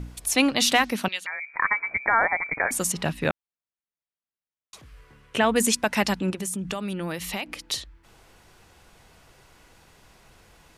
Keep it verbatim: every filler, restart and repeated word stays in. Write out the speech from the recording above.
zwingend eine Stärke von dir sein. Was ist dich dafür? Ich glaube, Sichtbarkeit hat einen gewissen Dominoeffekt.